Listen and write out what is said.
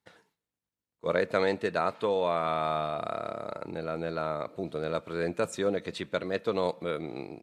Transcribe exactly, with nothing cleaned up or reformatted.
correttamente dato a, nella, nella, appunto, nella presentazione, che ci permettono ehm,